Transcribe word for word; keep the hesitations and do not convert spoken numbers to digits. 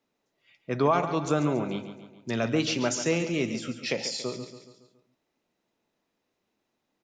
Edoardo Zanoni, nella decima serie di successo.